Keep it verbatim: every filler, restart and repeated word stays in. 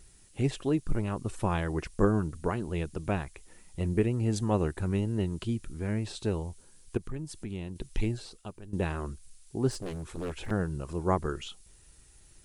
hastily putting out the fire which burned brightly at the back, and bidding his mother come in and keep very still, the prince began to pace up and down, listening for the return of the robbers.